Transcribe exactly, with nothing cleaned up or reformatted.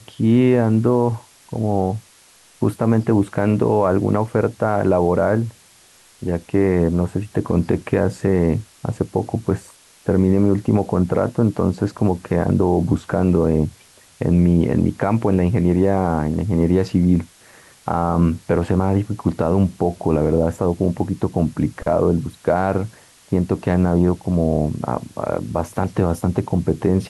Aquí ando como justamente buscando alguna oferta laboral, ya que no sé si te conté que hace, hace poco pues terminé mi último contrato, entonces como que ando buscando eh, en mi, en mi campo, en la ingeniería, en la ingeniería civil. Am, pero se me ha dificultado un poco, la verdad ha estado como un poquito complicado el buscar. Siento que han habido como ah, ah, bastante, bastante competencia